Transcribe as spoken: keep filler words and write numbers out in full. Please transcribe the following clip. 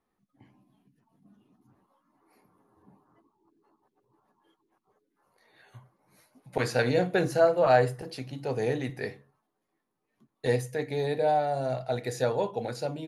Pues habían pensado a este chiquito de Élite, este que era al que se ahogó, como es amigo